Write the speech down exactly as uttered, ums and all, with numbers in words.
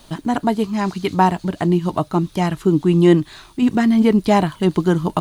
นัดบายังงามขยิบาระเบิดอันนี้หอบอากอมจาระเฟืองกุยเงินวิบานยันจาระเลยประเกิดหอบ